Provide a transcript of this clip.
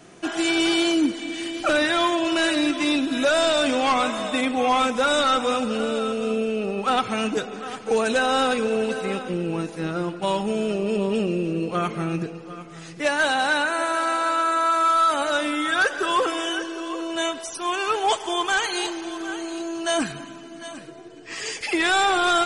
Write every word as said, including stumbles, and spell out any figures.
فيومئذ لا يعذب عذابه أحد ولا يوثق وثاقه أحد. يا أيتها النفس المطمئنة يا